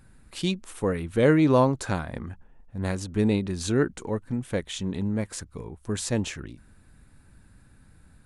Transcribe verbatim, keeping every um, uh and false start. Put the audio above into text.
keep for a very long time and has been a dessert or confection in Mexico for centuries.